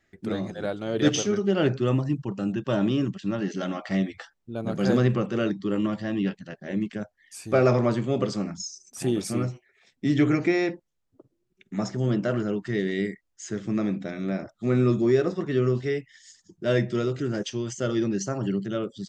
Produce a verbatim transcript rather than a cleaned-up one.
Lectura en No, general no de debería hecho yo creo perder. que la lectura más importante para mí en lo personal es la no académica. La no Me parece más académica. importante la lectura no académica que la académica para la Sí, formación como personas, como sí, sí. personas. Y yo creo que más que fomentarlo es algo que debe ser fundamental en la, como en los gobiernos, porque yo creo que la lectura es lo que nos ha hecho estar hoy donde estamos. Yo creo que la